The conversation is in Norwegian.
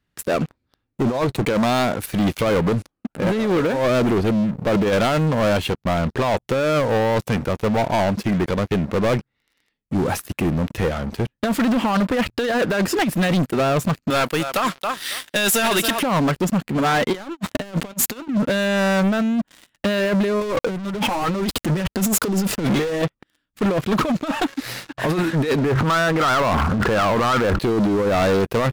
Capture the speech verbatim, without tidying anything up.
sted. I dag tok jeg meg fri fra jobben. Det gjorde du? Og jeg dro til barbereren, og jeg kjøpte meg en plate, og tenkte at det var annet hyggelig kan jeg finne på i dag. Jo, jeg stikker innom T-eventyr. Ja, fordi du har noe på hjertet. Jeg, det er ikke så lenge siden jeg ringte deg og snakket med deg på hytta. Så jeg hadde ikke planlagt å snakke med deg igjen på en stund. Men jeg ble jo, når du har noe viktig på hjertet, så skal du selvfølgelig få lov til å komme. Altså, det, det som er greia da, Thea, og der vet jo du og jeg etter hvert,